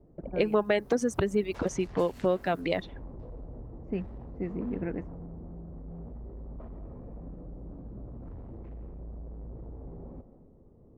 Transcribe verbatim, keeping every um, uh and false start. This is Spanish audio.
Está En bien. momentos específicos sí puedo puedo cambiar. Sí, sí, sí, yo creo que sí.